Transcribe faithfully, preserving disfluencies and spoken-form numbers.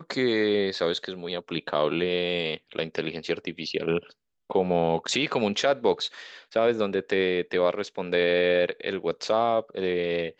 que sabes que es muy aplicable la inteligencia artificial como, sí, como un chatbox, ¿sabes? Donde te, te va a responder el WhatsApp, eh,